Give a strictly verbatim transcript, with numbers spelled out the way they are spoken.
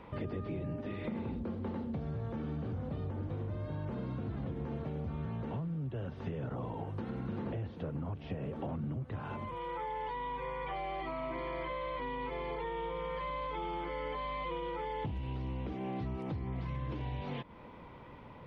que te tiente. Onda Cero, esta noche o nunca.